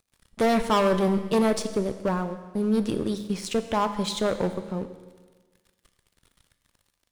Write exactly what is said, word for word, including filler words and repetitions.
There followed an inarticulate growl. Immediately he stripped off his short overcoat.